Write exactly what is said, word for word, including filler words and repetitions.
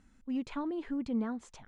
Will you tell me who denounced him?